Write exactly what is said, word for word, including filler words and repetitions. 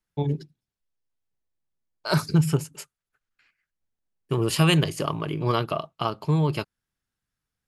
うん。あ、そうそうそう。でも喋んないですよ、あんまり。もうなんか、あ、このお客